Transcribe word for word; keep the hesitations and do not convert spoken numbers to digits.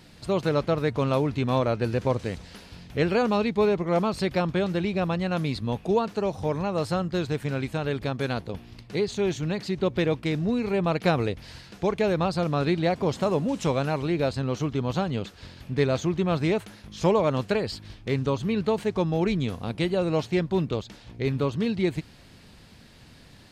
dos de la tarde con la última hora del deporte. El Real Madrid puede proclamarse campeón de Liga mañana mismo, cuatro jornadas antes de finalizar el campeonato. Eso es un éxito, pero que muy remarcable, porque además al Madrid le ha costado mucho ganar ligas en los últimos años. De las últimas diez, solo ganó tres. En dos mil doce con Mourinho, aquella de los cien puntos. En dos mil diez...